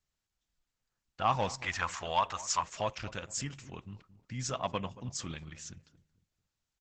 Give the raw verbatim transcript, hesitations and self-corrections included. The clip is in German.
Daraus geht hervor, dass zwar Fortschritte erzielt wurden, diese aber noch unzulänglich sind.